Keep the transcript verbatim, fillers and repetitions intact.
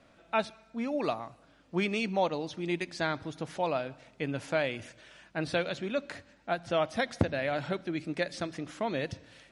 as we all are. We need models, we need examples to follow in the faith. And so as we look at our text today, I hope that we can get something from it